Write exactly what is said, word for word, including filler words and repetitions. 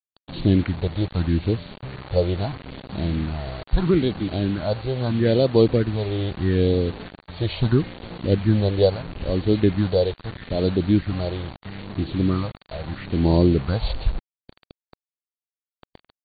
Main Tibetan producer Ravina and Arjun Reddy and Arjun Nandyala, Boypati Garu Seshudu, Arjun Nandyala, also debut director. Chala debuts unnari ee cinema. I wish them all the best.